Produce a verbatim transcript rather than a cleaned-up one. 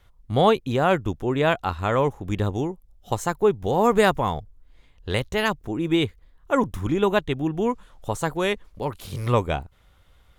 মই ইয়াৰ দুপৰীয়াৰ আহাৰৰ সুবিধাবোৰ সঁচাকৈ বৰ বেয়া পাওঁ। লেতেৰা পৰিৱেশ আৰু ধূলি লগা টেবুলবোৰ সঁচাকৈয়ে বৰ ঘিণ লগা।